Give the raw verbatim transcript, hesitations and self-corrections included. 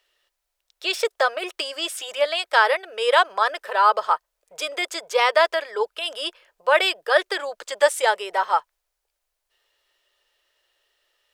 किश तमिल टीवी सीरियलें कारण मेरा मन खराब हा जिं'दे च जैदातर लोकें गी बड़े गलत रूप च दस्सेआ गेदा हा।